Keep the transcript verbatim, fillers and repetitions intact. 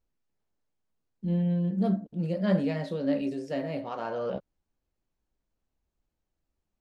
嗯，那你那你刚才说的那个意思是在那里华达州的。